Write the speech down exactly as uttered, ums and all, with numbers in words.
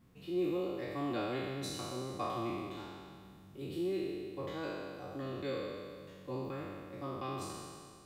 এইখিনি হ'ল এখন গাহৰি স্থাপনৰ প্ৰাথমিক কথা। এইখিনি কথা আপোনালোকে গম পায় এখন ফাৰ্ম